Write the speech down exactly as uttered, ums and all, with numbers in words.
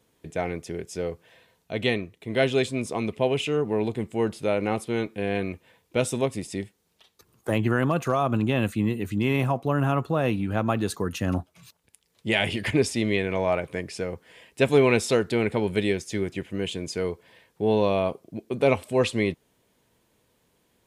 down into it. So again, congratulations on the publisher. We're looking forward to that announcement, and best of luck to you, Steve. Thank you very much, Rob. And again, if you if you need any help learning how to play, you have my Discord channel. Yeah, you're going to see me in it a lot, I think. So definitely want to start doing a couple of videos too with your permission. So we'll uh, that'll force me